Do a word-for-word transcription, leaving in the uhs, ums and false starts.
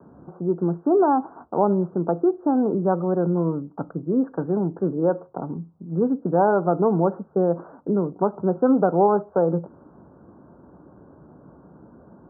Сидит мужчина, он мне симпатичен, и я говорю, ну, так иди, скажи ему привет, там, вижу тебя в одном офисе, ну, может, начнем здороваться, или...